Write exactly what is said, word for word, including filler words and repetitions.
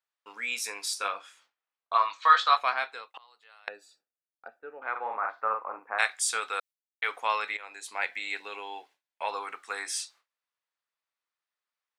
reason stuff. Um, first off, I have to apologize. I still don't have all my stuff unpacked, so the video quality on this might be a little all over the place.